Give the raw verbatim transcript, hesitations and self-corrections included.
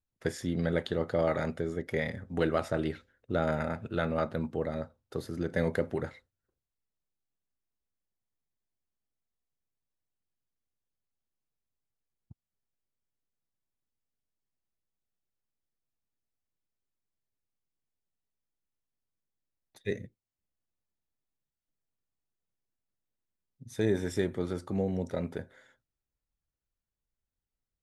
pues sí me la quiero acabar antes de que vuelva a salir la, la nueva temporada. Entonces le tengo que apurar. Sí, sí, sí, sí, pues es como un mutante.